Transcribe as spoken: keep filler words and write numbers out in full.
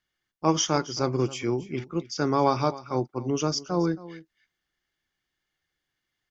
"Orszak zawrócił i wkrótce mała chatka u podnóża skały